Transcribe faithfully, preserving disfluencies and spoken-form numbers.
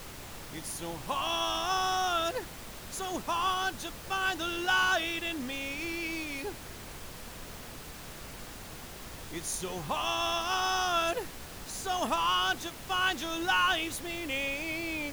It's so hard, so hard to find the light in me. It's so hard, so hard to find your life's meaning.